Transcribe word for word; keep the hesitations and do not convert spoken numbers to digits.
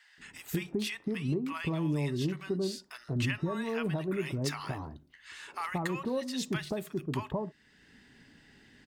It featured me playing all the instruments and generally having a great time. I recorded it especially for the podcast.